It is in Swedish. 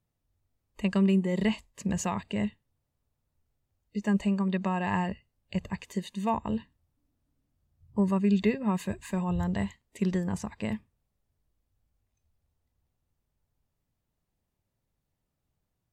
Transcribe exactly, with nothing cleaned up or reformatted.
Tänk om det inte är rätt med saker. Utan tänk om det bara är ett aktivt val. Och vad vill du ha för förhållande till dina saker?